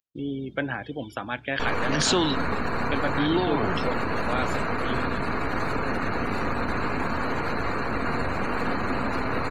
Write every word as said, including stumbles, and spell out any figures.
มีปัญหาที่ผมสามารถแก้ไขได้ไหมเป็นปัญหาที่ผู้ชนหรือว่าสิ่งที่